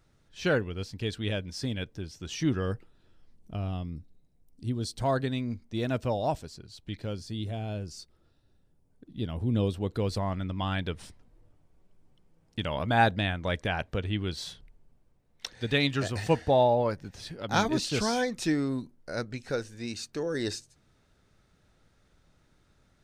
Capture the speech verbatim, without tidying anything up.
shared with us in case we hadn't seen it, is the shooter. Um, he was targeting the N F L offices because he has, you know, who knows what goes on in the mind of, you know, a madman like that. But he was the dangers of football. I, mean, I was just trying to, uh, because the story is